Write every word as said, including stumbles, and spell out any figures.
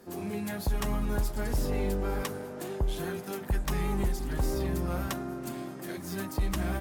У меня все ровно спасибо. Жаль, только ты не спросила, как за тебя